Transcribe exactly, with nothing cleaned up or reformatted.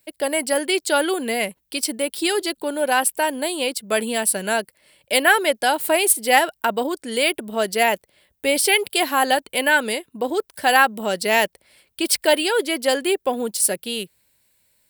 कने जल्दी चलू ने, किछु देखियौ जे कोनो रास्ता नहि अछि बढ़िआँ सनक, एनामे तँ फँसि जायब आ बहुत लेट भऽ जायत, पेशेंट के हालत एनामे बहुत खराब भऽ जायत, किछु करियौ जे जल्दी पहुँच सकी।